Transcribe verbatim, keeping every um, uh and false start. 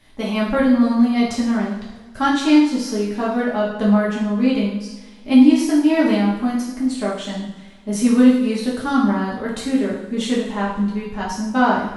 The hampered and lonely itinerant conscientiously covered up the marginal readings and used them merely on points of construction, as he would have used a comrade or tutor who should have happened to be passing by.